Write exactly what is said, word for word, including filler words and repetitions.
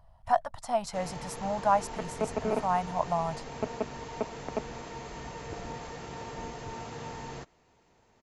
Cut the potatoes into small diced pieces and fry in hot lard.